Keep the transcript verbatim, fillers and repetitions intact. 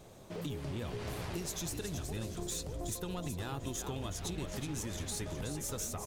E União. Estes treinamentos estão alinhados com as diretrizes de segurança, saúde